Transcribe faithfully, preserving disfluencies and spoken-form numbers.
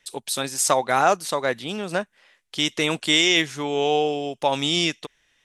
opções de salgado, salgadinhos, né? Que tenham queijo ou palmito